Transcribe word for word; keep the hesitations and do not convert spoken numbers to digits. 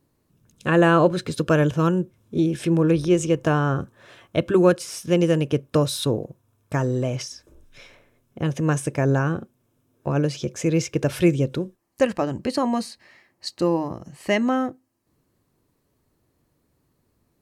Αλλά όπως και στο παρελθόν, οι φημολογίες για τα Apple Watch δεν ήταν και τόσο καλές. Αν θυμάστε καλά, ο άλλος είχε ξηρίσει και τα φρύδια του. Τέλος πάντων, πίσω όμως στο θέμα